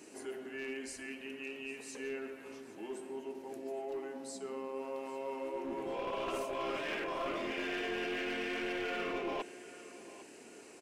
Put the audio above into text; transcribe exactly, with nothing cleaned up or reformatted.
Церкви соединений всех, Господу помолимся. Господи, помилуй.